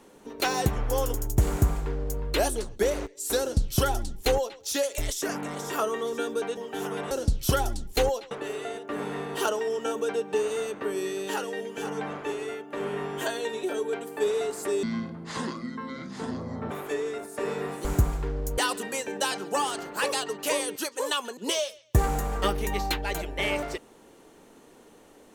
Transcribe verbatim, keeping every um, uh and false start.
How you want them? That's a bet, set a trap for a check. I don't know nothing but the, the trap for a dead. I don't want nothing but the dead bread. I don't want nothing but the dead bread. I ain't even heard what the feds said. The feds said. Y'all too busy dodging Roger. I got no cash dripping on my neck. I'm kicking shit like gymnastics.